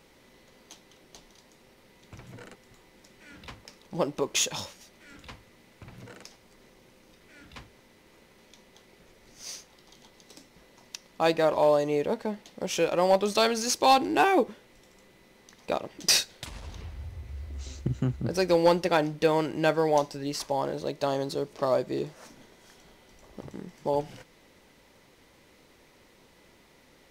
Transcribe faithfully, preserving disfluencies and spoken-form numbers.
One bookshelf. I got all I need. Okay. Oh shit, I don't want those diamonds to spawn. No! Got them. That's like the one thing I don't never want to despawn is like diamonds or pro I V. Um, well...